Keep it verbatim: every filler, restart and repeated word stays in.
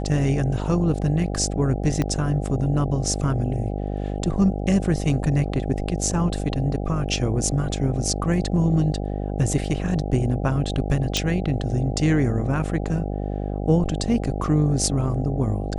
day and the whole of the next were a busy time for the Nobles family, to whom everything connected with Kit's outfit and departure was matter of as great moment as if he had been about to penetrate into the interior of Africa or to take a cruise round the world.